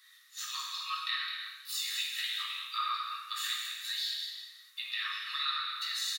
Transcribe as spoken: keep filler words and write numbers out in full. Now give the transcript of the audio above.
Vorkommen der Zivilium-Arten befinden sich in der Homo atlantis